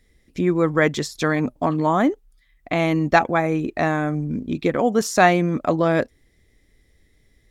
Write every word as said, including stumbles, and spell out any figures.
you were registering online. And that way um, you get all the same alerts